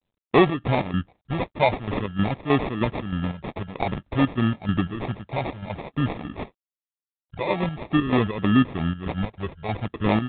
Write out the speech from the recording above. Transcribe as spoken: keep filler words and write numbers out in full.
Overcome this process of natural selection leads to the adaptation and diversification of species. Darwin's theory of evolution was met with rapid change